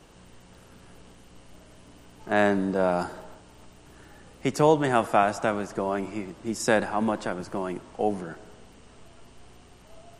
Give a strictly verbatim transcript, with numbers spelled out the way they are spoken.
And uh, he told me how fast I was going. He, he said how much I was going over.